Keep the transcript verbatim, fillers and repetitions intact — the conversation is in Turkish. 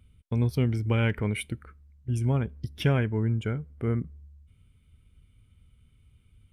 Ondan sonra biz bayağı konuştuk. Biz var ya iki ay boyunca böyle